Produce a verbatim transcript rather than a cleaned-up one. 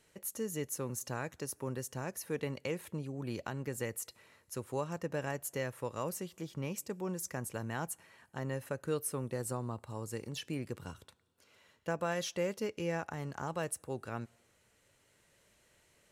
Letzter Sitzungstag des Bundestags für den elften Juli angesetzt. Zuvor hatte bereits der voraussichtlich nächste Bundeskanzler Merz eine Verkürzung der Sommerpause ins Spiel gebracht. Dabei stellte er ein Arbeitsprogramm